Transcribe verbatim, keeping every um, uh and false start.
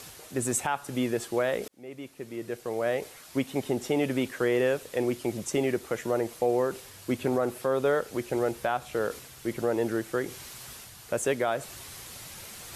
Does this have to be this way? Maybe it could be a different way. We can continue to be creative, and we can continue to push running forward. We can run further, we can run faster, we can run injury-free. That's it, guys.